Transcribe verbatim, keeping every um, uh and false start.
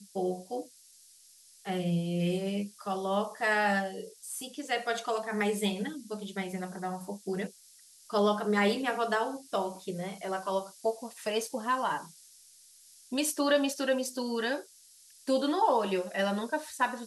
pouco, eh, coloca se quiser pode colocar maisena, um pouquinho de maisena pra dar uma fofura. Coloca aí minha avó dá um toque, né, ela coloca coco fresco ralado. Mistura, mistura, mistura, tudo no olho, ela nunca sabe